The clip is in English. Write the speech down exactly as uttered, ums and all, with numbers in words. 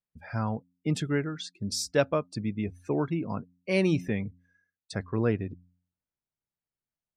of how integrators can step up to be the authority on anything tech-related.